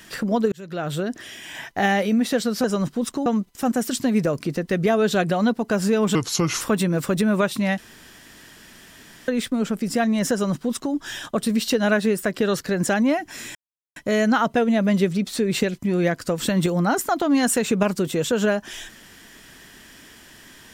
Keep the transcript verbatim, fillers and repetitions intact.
młodych żeglarzy i myślę, że sezon w Pucku są fantastyczne widoki. Te, te białe żagle, one pokazują, że coś... wchodzimy. Wchodzimy właśnie... Zaczęliśmy już oficjalnie sezon w Pucku. Oczywiście na razie jest takie rozkręcanie. No a pełnia będzie w lipcu i sierpniu, jak to wszędzie u nas. Natomiast ja się bardzo cieszę, że